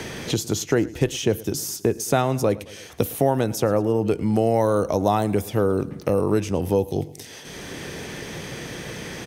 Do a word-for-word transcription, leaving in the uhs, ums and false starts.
just a straight pitch shift. It's, it sounds like the formants are a little bit more aligned with her, her original vocal.